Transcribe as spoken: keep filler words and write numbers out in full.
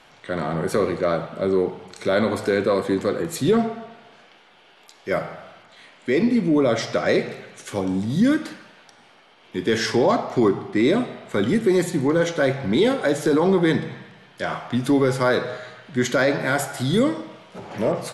Keine Ahnung, ist auch egal. Also kleineres Delta auf jeden Fall als hier. Ja. Wenn die Vola steigt, verliert der Short Put, der verliert, wenn jetzt die Vola steigt, mehr als der Long gewinnt. Ja, wieso, weshalb? Wir steigen erst hier, ne,